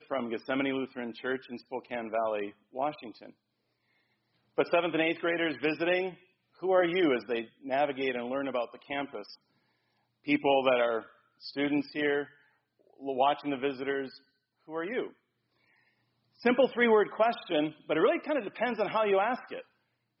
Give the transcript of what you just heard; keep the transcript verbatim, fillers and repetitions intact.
from Gethsemane Lutheran Church in Spokane Valley, Washington. But seventh and eighth graders visiting, who are you as they navigate and learn about the campus? People that are students here, watching the visitors, who are you? Simple three-word question, but it really kind of depends on how you ask it.